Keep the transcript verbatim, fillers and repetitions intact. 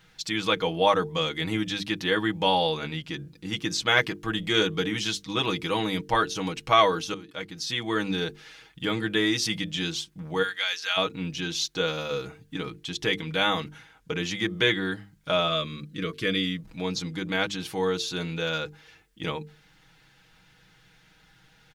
He was like a water bug, and he would just get to every ball, and he could he could smack it pretty good, but he was just little. He could only impart so much power. So I could see where in the younger days he could just wear guys out and just uh, you know just take them down. But as you get bigger, um, you know Kenny won some good matches for us, and uh, you know